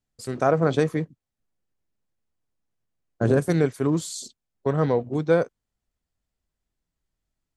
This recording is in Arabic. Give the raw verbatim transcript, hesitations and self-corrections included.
بس انت عارف انا شايف ايه؟ انا شايف ان الفلوس كونها موجوده